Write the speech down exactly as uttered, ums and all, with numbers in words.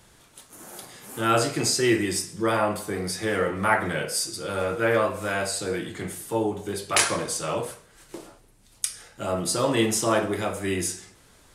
Now, as you can see, these round things here are magnets. Uh, they are there so that you can fold this back on itself. Um, so on the inside we have these